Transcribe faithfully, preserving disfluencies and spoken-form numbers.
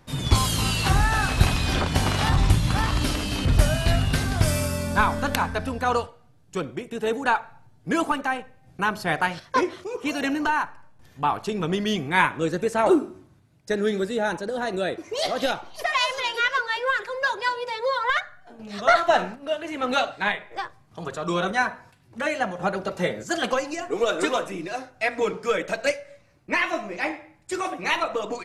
Nào, tất cả tập trung cao độ, chuẩn bị tư thế vũ đạo. Nữ khoanh tay, nam xòe tay. Ý, khi tôi đếm đến ba, Bảo Trinh và Mimi ngả người ra phía sau. Trần Huỳnh và Duy Hàn sẽ đỡ hai người, rõ chưa? Sao em lại ngã vào người anh Hoàn không được nhau như thế, ngượng lắm. Vớ vẩn, ngượng cái gì mà ngượng? Này, dạ. Không phải trò đùa đâu nhá. Đây là một hoạt động tập thể rất là có ý nghĩa. Đúng rồi, đúng chứ còn gì nữa. Em buồn cười thật đấy. Ngã vào người anh, chứ không phải ngã vào bờ bụi.